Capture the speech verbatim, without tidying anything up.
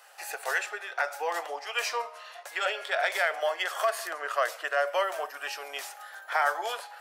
سفارش بدید از بار موجودشون، یا اینکه اگر ماهی خاصی رو میخواید که در بار موجودشون نیست هر روز